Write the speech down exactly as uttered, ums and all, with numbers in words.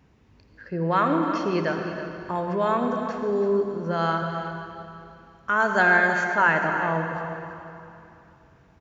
He wanted around to the other side of